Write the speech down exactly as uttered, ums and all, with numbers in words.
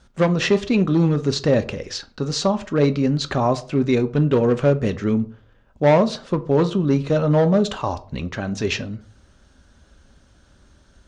From the shifting gloom of the staircase to the soft radiance cast through the open door of her bedroom was, for poor Zuleika, an almost heartening transition.